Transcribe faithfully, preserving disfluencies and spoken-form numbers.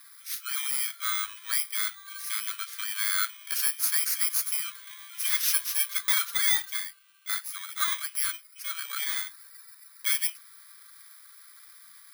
really, um, great that he's done number three there. Is it Space H Q? Yes, it's, it's, oh, it's my own thing. Excellent. Oh, again, yeah. I think